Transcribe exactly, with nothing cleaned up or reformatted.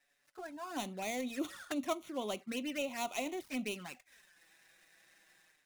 what's going on? Why are you uncomfortable? Like, maybe they have, I understand being like,